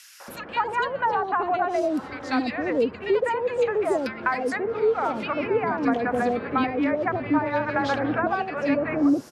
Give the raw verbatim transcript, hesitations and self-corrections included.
Verkehrsmittel